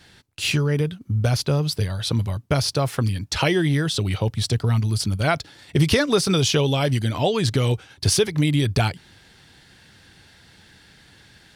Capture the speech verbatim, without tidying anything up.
curated best ofs. They are some of our best stuff from the entire year, so we hope you stick around to listen to that. If you can't listen to the show live, you can always go to civic media dot